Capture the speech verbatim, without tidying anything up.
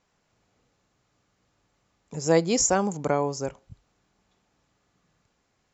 зайди сам в браузер